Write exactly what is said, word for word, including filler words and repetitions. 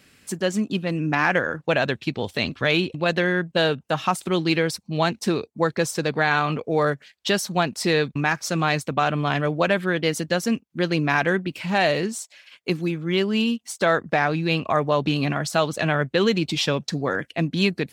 It doesn't even matter what other people think, right? Whether the, the hospital leaders want to work us to the ground or just want to maximize the bottom line or whatever it is, it doesn't really matter, because if we really start valuing our well-being and ourselves and our ability to show up to work and be a good